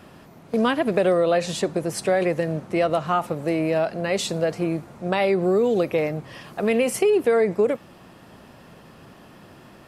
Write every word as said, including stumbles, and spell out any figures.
He might have a better relationship with Australia than the other half of the uh, nation that he may rule again. I mean, is he very good at